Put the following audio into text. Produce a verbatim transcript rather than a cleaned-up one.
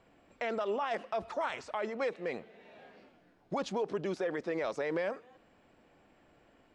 and the life of Christ. Are you with me? Which will produce everything else. Amen.